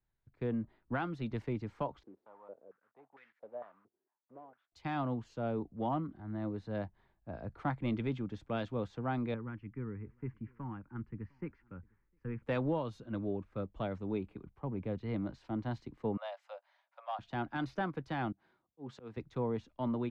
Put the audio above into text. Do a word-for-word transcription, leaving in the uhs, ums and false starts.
Ramsey defeated Foxton, so a, a big win for them. March Town also won, and there was a, a cracking individual display as well. Saranga Rajaguru hit fifty-five, Antiga six for. So if there was an award for Player of the Week, it would probably go to him. That's fantastic form there for, for March Town. And Stamford Town, also victorious on the week.